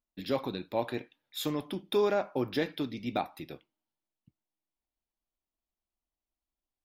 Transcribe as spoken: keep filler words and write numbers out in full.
il gioco del poker sono tuttora oggetto di dibattito.